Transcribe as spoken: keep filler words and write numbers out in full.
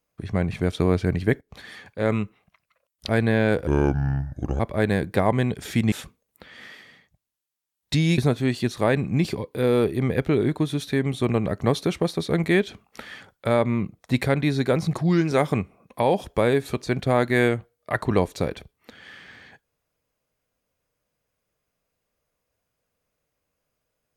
Ich meine, ich werfe sowas ja nicht weg. Ähm, eine, ähm, oder habe eine Garmin Fenix. Die ist natürlich jetzt rein nicht äh, im Apple-Ökosystem, sondern agnostisch, was das angeht. Ähm, die kann diese ganzen coolen Sachen auch bei vierzehn Tage Akkulaufzeit.